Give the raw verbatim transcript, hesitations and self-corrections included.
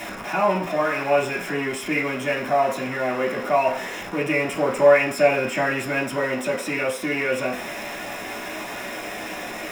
How important was it for you speaking with Jen Carlton here on Wake Up Call with Dan Tortora inside of the Charney's Menswear and Tuxedo Studios?